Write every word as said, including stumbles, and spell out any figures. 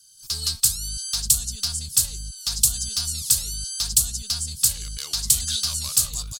As bandidas sem freio, as bandidas sem freio, as bandidas sem freio, as bandidas sem freio.